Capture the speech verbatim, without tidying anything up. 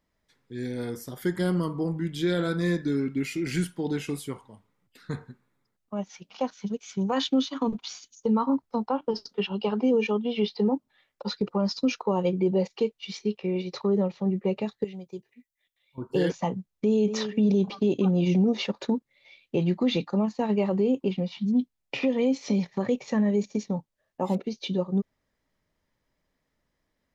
Et euh, ça fait quand même un bon budget à l'année de, de cha- juste pour des chaussures, quoi. Ouais, c'est clair, c'est vrai que c'est vachement cher. En plus, c'est marrant que t'en parles parce que je regardais aujourd'hui justement, parce que pour l'instant, je cours avec des baskets, tu sais, que j'ai trouvé dans le fond du placard que je mettais plus. Ok. Et ça détruit les pieds et mes genoux surtout. Et du coup, j'ai commencé à regarder et je me suis dit, purée, c'est vrai que c'est un investissement. Alors en plus, tu dois renouveler